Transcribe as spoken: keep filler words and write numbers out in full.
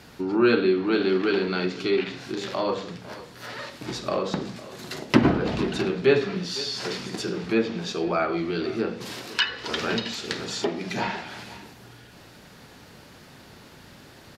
Really, really, really nice cage. It's awesome. It's awesome. Let's get to the business. Let's get to the business of why we really here. All right, so let's see what we got.